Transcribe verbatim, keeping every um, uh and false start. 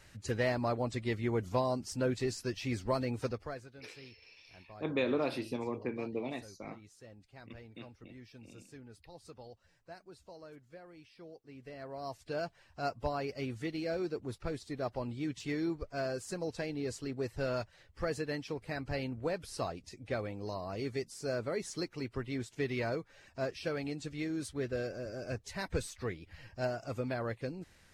To them, I want to give you advance notice that she's running for the presidency. E beh, allora ci stiamo contendendo Vanessa. Send campaign contributions as soon as possible. That was followed very shortly thereafter uh, by a video that was posted up on YouTube uh, simultaneously with her presidential campaign website going live. It's a very slickly produced video uh, showing interviews with a, a, a tapestry uh, of Americans.